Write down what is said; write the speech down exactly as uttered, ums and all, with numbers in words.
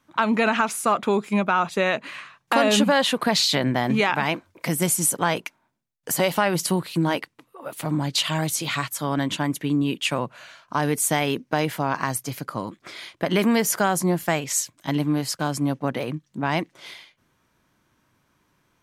I'm going to have to start talking about it. Controversial um, question then, yeah. right? Because this is like, so if I was talking like from my charity hat on and trying to be neutral, I would say both are as difficult. But living with scars on your face and living with scars on your body, right?